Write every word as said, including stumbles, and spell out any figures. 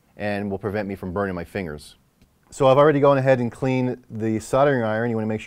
and will prevent me from burning my fingers. So I've already gone ahead and cleaned the soldering iron. You want to make